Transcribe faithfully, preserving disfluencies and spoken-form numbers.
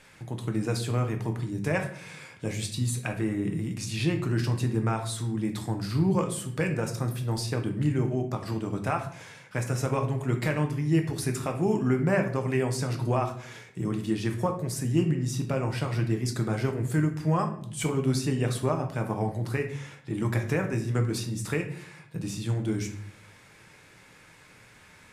contre les assureurs et propriétaires. La justice avait exigé que le chantier démarre sous les trente jours, sous peine d'astreinte financière de mille euros par jour de retard. Reste à savoir donc le calendrier pour ces travaux. Le maire d'Orléans, Serge Grouard, et Olivier Geffroy, conseiller municipal en charge des risques majeurs, ont fait le point sur le dossier hier soir après avoir rencontré les locataires des immeubles sinistrés. La décision de